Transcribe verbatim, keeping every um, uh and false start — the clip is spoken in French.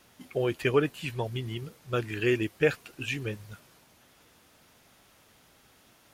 ont été relativement minimes malgré les pertes humaines.